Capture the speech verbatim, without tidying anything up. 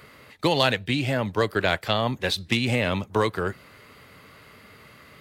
Go online at b ham broker dot com. That's b ham broker